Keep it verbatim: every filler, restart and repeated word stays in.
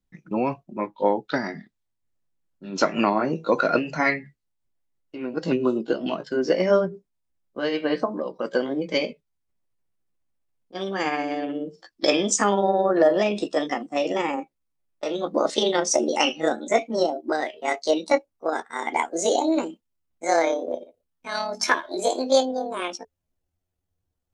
đúng không? Nó có cả giọng nói, có cả âm thanh, thì mình có thể mường tượng mọi thứ dễ hơn với với góc độ của Tường nó như thế. Nhưng mà đến sau lớn lên thì Tường cảm thấy là đến một bộ phim nó sẽ bị ảnh hưởng rất nhiều bởi uh, kiến thức của uh, đạo diễn này, rồi theo chọn diễn viên như nào cho